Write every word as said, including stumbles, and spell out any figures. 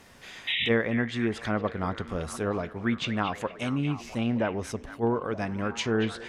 Their energy is kind of like an octopus. They're like reaching out for anything that will support or that nurtures